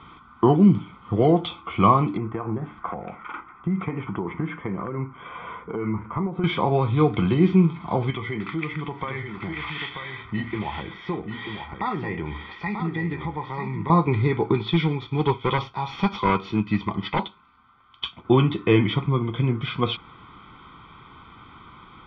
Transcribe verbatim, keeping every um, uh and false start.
Earn World Clan in der Nesca. Die kenne ich natürlich nicht, keine Ahnung. Ähm, kann man sich aber hier belesen. Auch wieder schöne Bilderchen mit dabei. Wie immer halt. So, Bauleitung, Seitenwände, Kofferraum, Wagenheber und Sicherungsmotor für das Ersatzrad sind diesmal am Start. Und ähm, ich hoffe mal, wir können ein bisschen was